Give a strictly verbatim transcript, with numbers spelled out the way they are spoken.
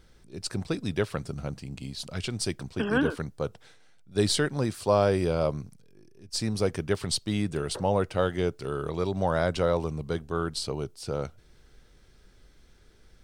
It's completely different than hunting geese. I shouldn't say completely mm-hmm. different, but they certainly fly, um, it seems like a different speed. They're a smaller target. They're a little more agile than the big birds, so it's... Uh,